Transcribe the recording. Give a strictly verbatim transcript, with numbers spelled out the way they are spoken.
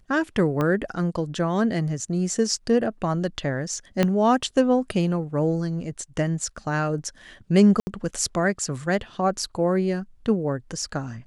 Afterward, Uncle John and his nieces stood upon the terrace and watched the volcano rolling its dense clouds, mingled with sparks of red-hot scoria, toward the sky.